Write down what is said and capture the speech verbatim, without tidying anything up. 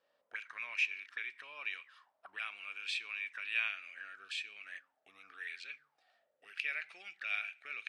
Per conoscere il territorio abbiamo una versione in italiano e una versione in inglese che racconta quello